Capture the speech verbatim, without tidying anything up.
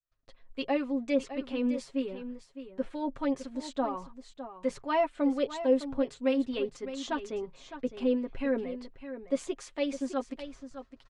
The oval disc became the sphere, the four points of the star. The square from which those points radiated, shutting, became the pyramid. The six faces of the